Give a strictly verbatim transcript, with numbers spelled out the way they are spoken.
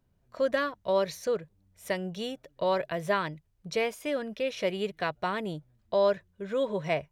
खुदा और सुर, संगीत और अज़ान, जैसे उनके शरीर का पानी, और रूह है